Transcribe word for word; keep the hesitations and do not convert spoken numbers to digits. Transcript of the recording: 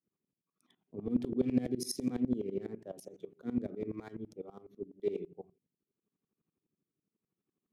Omuntu gwe nnali simanyi ye yantaasa kyokka nga be mmanyi tebanfuddeeko.